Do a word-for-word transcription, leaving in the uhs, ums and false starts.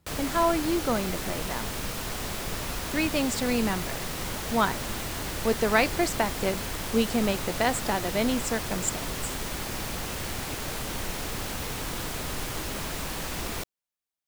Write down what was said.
And how are you going to play them? Three things to remember. One, with the right perspective, we can make the best out of any circumstance.